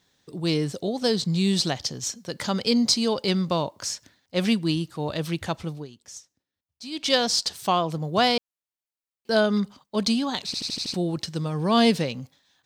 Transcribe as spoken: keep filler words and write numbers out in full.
with all those newsletters that come into your inbox every week or every couple of weeks? Do you just file them away, them, or do you actually forward to them arriving